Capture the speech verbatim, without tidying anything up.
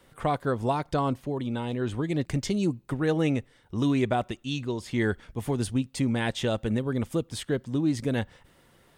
Crocker of Locked On forty-niners. We're going to continue grilling Louis about the Eagles here before this week two matchup, and then we're going to flip the script. Louis is going to